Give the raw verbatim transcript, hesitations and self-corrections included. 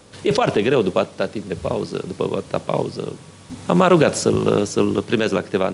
E foarte greu după atâta timp de pauză, după atâta pauză. M-a rugat să-l, să-l primez la câteva